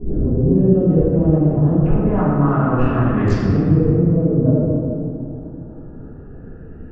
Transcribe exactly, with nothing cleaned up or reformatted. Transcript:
저는 초대악마로 생각이 되겠습니다.